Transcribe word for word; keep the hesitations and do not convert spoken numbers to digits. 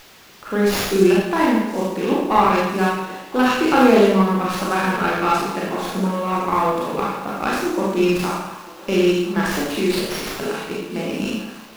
Chris yllättäen otti lupaarit ja lähti ajelemaan vasta vähän aikaa sitten ostamallaan autolla takaisin kotiinsa, eli Massachusettsista lähti Maineen.